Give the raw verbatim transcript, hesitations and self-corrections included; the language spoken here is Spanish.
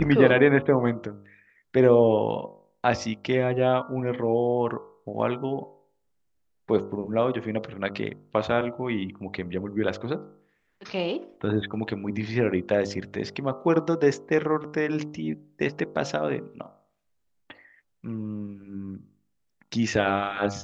millonaria en este momento. Pero así que haya un error o algo, pues por un lado yo fui una persona que pasa algo y como que ya me olvidó las cosas. Ok. Entonces es como que muy difícil ahorita decirte, es que me acuerdo de este error del ti- de este pasado de no. Mm, quizás